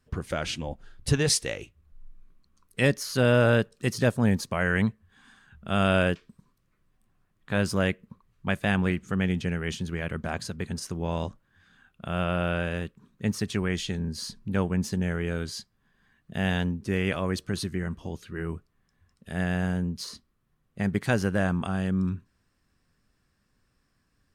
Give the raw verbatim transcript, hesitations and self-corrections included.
professional to this day. It's uh, it's definitely inspiring, uh, because like my family for many generations we had our backs up against the wall, uh, in situations, no-win scenarios, and they always persevere and pull through, and and because of them, I'm